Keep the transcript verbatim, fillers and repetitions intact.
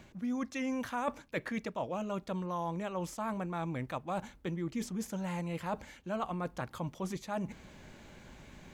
วิวจริงครับแต่คือจะบอกว่าเราจำลองเนี่ยเราสร้างมันมาเหมือนกับว่าเป็นวิวที่สวิตเซอร์แลนด์ไงครับแล้วเราเอามาจัดคอมโพสิชัน